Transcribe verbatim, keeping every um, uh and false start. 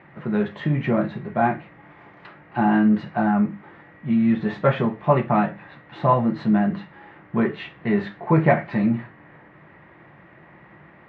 for those two joints at the back, and um, you use this special polypipe solvent cement, which is quick acting